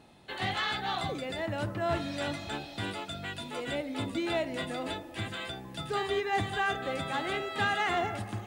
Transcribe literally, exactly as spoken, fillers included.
Viene el otoño, viene el invierno, con mi besar te calentaré.